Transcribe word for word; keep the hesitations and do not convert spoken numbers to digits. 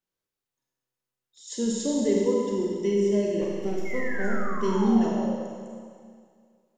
Ce sont des vautours, des aigles, des faucons, des minans.